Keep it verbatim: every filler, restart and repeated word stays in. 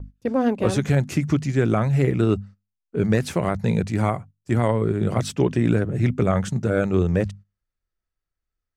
Det må han gerne. Og så kan han kigge på de der langhalede øh, matchforretninger, de har. De har jo en ret stor del af hele balancen, der er noget match.